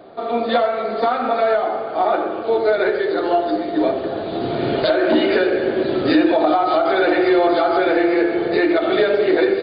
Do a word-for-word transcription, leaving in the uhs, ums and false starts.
दुनिया इंसान बनाया आज उसको कह रहे थे घर वापसी की बात। चल ठीक है, ये तो हालात आते रहेंगे और जाते रहेंगे, ये नकलियत की है।